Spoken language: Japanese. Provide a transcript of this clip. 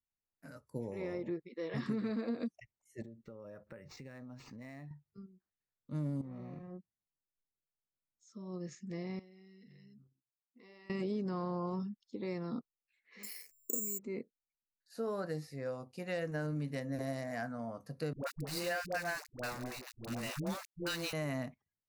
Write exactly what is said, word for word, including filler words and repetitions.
なんか触れ合えこるみたいう、な。触れたりすると、やっぱり違いますね。うん。うん。えーそうですね。えー、いいなぁ。綺麗な海で。そうですよ。綺麗な海でね、あの、例えば、クジラがなんか見るとね、本当にね、